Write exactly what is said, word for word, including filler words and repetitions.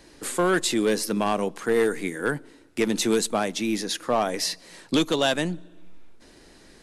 refer to as the model prayer here, given to us by Jesus Christ. Luke eleven,